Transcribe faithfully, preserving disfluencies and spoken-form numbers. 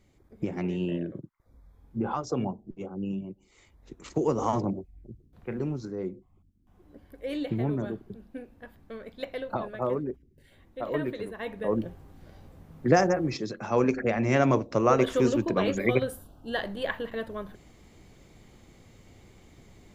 يعني دي عظمة يعني، فوق العظمة. تتكلموا ازاي؟ ايه اللي حلو المهم يا بقى؟ دكتور، افهم ايه اللي حلو في ه- المكان؟ هقول لك ايه هقول الحلو في لك يا دكتور الازعاج ده؟ هقول لك لا لا مش إز- هقول لك، يعني هي لما بتطلع هو لك فيز شغلكم بتبقى بعيد مزعجة. خالص؟ لا دي احلى حاجه طبعا.